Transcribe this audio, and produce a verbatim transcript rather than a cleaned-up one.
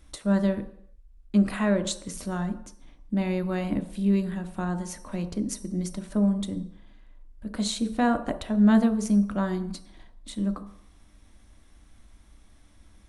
To rather encourage the slight, merry way of viewing her father's acquaintance with Mister Thornton, because she felt that her mother was inclined to look